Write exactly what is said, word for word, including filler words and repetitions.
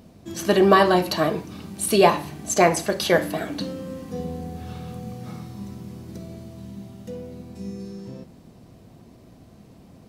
so that in my lifetime, C F stands for Cure Found.